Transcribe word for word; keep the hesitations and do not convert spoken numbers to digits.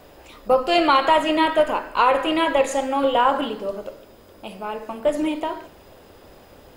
ભક્તોએ માતાજીના તથા આરતીના દર્શનનો લાભ લીધો હતો. અહેવાલ પંકજ મહેતા.